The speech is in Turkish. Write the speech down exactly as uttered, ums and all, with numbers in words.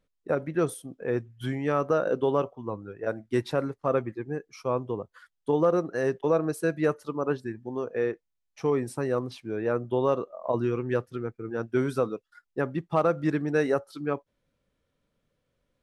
Ya biliyorsun e, dünyada e, dolar kullanılıyor. Yani geçerli para birimi şu an dolar. Doların e, dolar mesela bir yatırım aracı değil. Bunu e, çoğu insan yanlış biliyor. Yani dolar alıyorum, yatırım yapıyorum. Yani döviz alıyorum. Yani bir para birimine yatırım